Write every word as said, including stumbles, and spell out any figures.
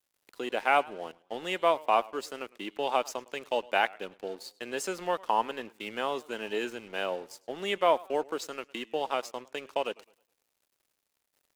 to have one. Only about five percent of people have something called back dimples, and this is more common in females than it is in males. Only about four percent of people have something called a